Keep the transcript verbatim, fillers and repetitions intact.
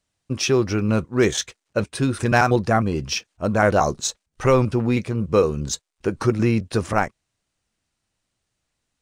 Children at risk of tooth enamel damage, and adults prone to weakened bones that could lead to fracture.